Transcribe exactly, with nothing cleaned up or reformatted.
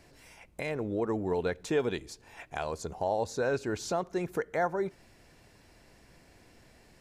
and Water World activities. Allison Hall says there's something for every